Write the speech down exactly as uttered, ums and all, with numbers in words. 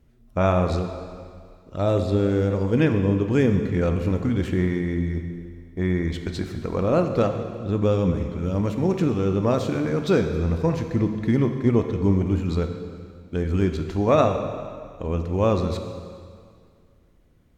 אז, אז אנחנו מבינים, לא מדברים, כי הלשון הקודש היא, היא ספציפית, אבל אלתא זה בארמית, והמשמעות של זה זה מה שיוצא. זה נכון שכאילו, כאילו, כאילו התרגום מדוי של זה לעברית זה תבואה, אבל תבואה זה